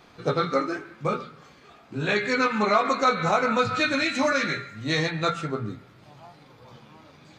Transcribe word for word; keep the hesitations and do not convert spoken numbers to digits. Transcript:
कत्ल कर दे बस, लेकिन हम रब का घर मस्जिद नहीं छोड़ेंगे। ये है नक्शबंदी।